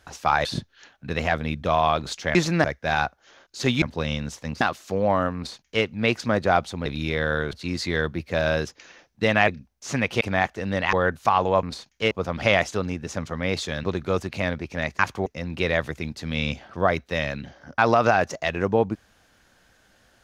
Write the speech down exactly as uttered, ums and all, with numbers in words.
five. Do they have any dogs, trains, like that? So you complaints, things, not forms. It makes my job so many years easier because then I send a Connect and then afterward follow up it with them. Hey, I still need this information. Able to go through Canopy Connect afterward and get everything to me right then. I love that it's editable.